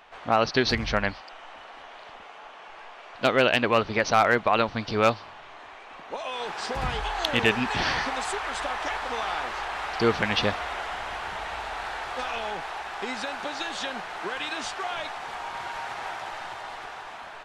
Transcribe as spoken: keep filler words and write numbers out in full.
Right, let's do a signature on him. Not really end it well if he gets out of it, but I don't think he will. Whoa, he didn't. Can the superstar capitalize? Do a finisher. Uh-oh, he's in position, ready to strike.